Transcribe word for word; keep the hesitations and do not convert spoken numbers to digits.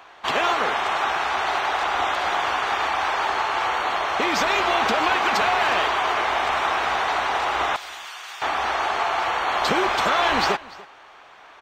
Counter. He's able to make the tag. Two times the